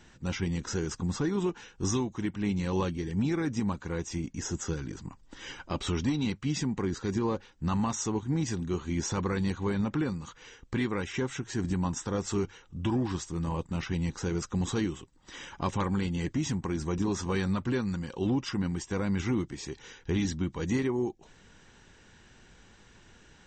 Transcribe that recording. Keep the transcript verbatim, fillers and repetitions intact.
отношение к Советскому Союзу за укрепление лагеря мира, демократии и социализма. Обсуждение писем происходило на массовых митингах и собраниях военнопленных, превращавшихся в демонстрацию дружественного отношения к Советскому Союзу. Оформление писем производилось военнопленными, лучшими мастерами живописи, резьбы по дереву,